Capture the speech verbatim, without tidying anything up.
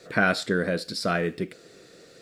pastor has decided to